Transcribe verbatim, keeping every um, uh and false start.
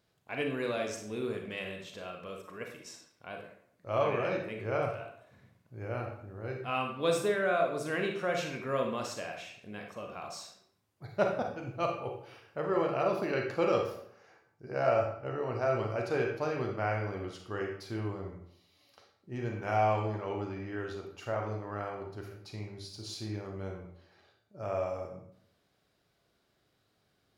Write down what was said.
I didn't realize Lou had managed uh, both Griffeys either. Oh, right. I didn't think yeah. about that. Yeah, you're right. Um, was there uh, was there any pressure to grow a mustache in that clubhouse? No, everyone. I don't think I could have. Yeah, everyone had one. I tell you, playing with Mattingly was great too, and even now, you know, over the years of traveling around with different teams to see him, and uh,